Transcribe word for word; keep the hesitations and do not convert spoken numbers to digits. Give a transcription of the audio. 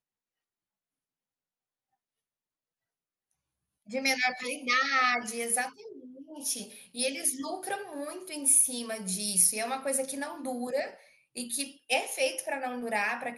De menor qualidade, exatamente. E eles lucram muito em cima disso. E é uma coisa que não dura e que é feito para não durar, para